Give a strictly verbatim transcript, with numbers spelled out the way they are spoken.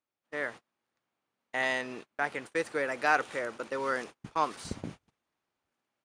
pair. And back in fifth grade, I got a pair, but they weren't pumps.